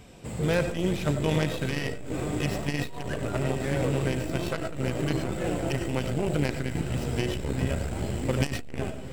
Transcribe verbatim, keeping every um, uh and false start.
मैं तीन शब्दों में श्री इस देश के प्रधानमंत्री, उन्होंने सशक्त नेतृत्व, एक मजबूत नेतृत्व इस देश को दिया, प्रदेश के